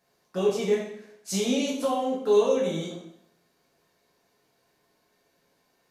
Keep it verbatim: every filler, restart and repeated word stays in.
隔七天，集中隔离